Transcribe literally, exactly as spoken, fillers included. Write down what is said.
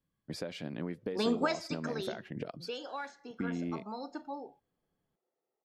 recession, and we've basically lost no manufacturing jobs. They are speakers we, of multiple